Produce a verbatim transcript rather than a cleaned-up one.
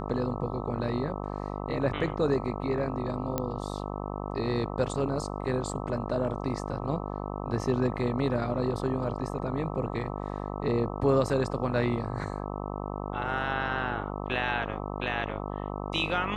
peleado un poco con la I A, en el aspecto de que quieran, digamos, eh, personas querer suplantar artistas, ¿no? Decir de que, mira, ahora yo soy un artista también porque eh, puedo hacer esto con la I A. Ah, claro, claro. Digamos